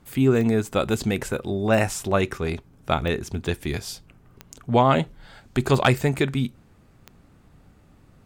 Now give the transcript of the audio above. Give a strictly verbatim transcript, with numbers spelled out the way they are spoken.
feeling is that this makes it less likely that it is Modiphius. Why? Because I think it'd be